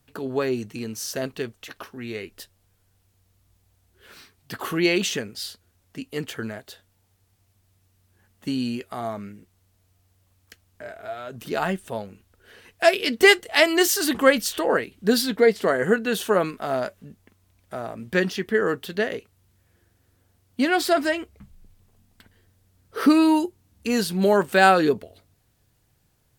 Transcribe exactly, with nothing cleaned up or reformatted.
away the incentive to create. The creations, the internet, the um, uh, the iPhone. It did, and this is a great story. This is a great story. I heard this from uh, um, Ben Shapiro today. You know something? Who is more valuable?